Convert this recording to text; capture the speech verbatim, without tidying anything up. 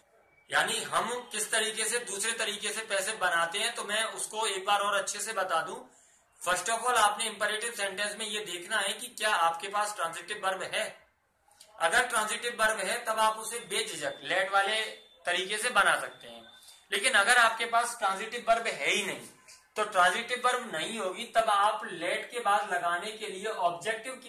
यानी हम किस तरीके से दूसरे तरीके से पैसे बनाते हैं, तो मैं उसको एक बार और अच्छे से बता दूं। फर्स्ट ऑफ ऑल आपने इंपेरेटिव सेंटेंस में ये देखना है कि क्या आपके पास ट्रांजिटिव वर्ब है। अगर ट्रांजिटिव वर्ब है तब आप उसे बेझिझक लेट वाले तरीके से बना सकते हैं। लेकिन अगर आपके पास ट्रांजिटिव वर्ब है ही नहीं, तो ट्रांजिटिव वर्ब नहीं होगी, तब आप लेट के बाद लगाने के लिए ऑब्जेक्टिव की